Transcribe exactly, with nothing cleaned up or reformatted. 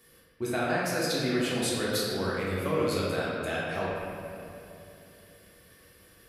without access to the original scripts or any photos of them that help